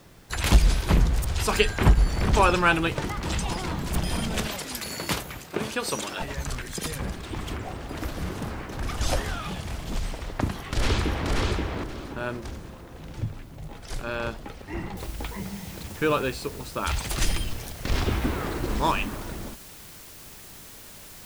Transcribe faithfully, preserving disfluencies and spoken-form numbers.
Suck it! Fire them randomly. I didn't kill someone there. Um. Uh. I feel like they saw. What's that? Mine.